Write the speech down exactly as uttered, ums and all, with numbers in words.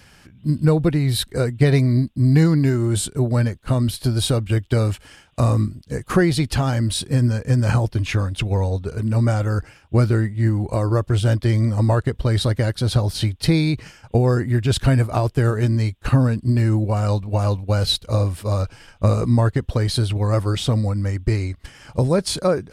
nobody's uh, getting new news when it comes to the subject of um, crazy times in the in the health insurance world. No matter whether you are representing a marketplace like Access Health C T, or you're just kind of out there in the current new wild wild west of uh, uh, marketplaces wherever someone may be. Uh, let's uh,